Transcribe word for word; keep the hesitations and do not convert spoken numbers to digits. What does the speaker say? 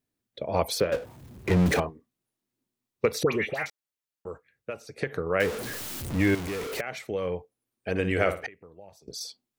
to offset income, but still get cash flow. That's the kicker, right? You get cash flow and then you have paper losses.